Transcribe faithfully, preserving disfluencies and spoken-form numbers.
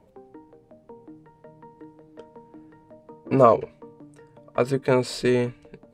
Now, as you can see